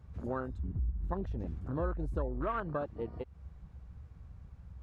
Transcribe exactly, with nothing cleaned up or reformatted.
weren't functioning. The motor can still run, but it, it